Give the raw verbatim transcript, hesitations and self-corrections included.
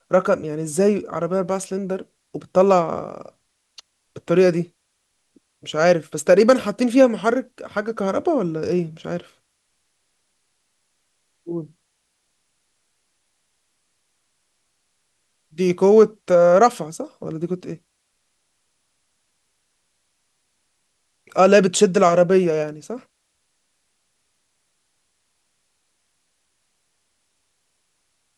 رقم يعني ازاي عربية أربعة سلندر وبتطلع بالطريقة دي؟ مش عارف، بس تقريبا حاطين فيها محرك حاجة كهرباء ولا ايه، مش عارف. قول. دي قوة آه، رفع صح ولا دي كنت ايه؟ اه لا، بتشد العربية يعني صح.